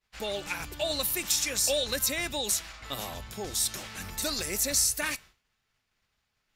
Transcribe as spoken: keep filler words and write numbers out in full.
Ball app, all the fixtures, all the tables. Oh, Paul Scotland, the latest stat.